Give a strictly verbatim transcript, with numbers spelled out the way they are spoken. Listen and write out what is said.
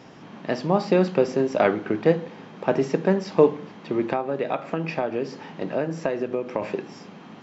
As more salespersons are recruited, participants hope to recover their upfront charges and earn sizeable profits.